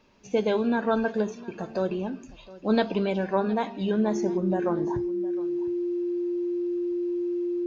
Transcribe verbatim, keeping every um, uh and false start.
Consiste de una ronda clasificatoria, una primera ronda y una segunda ronda.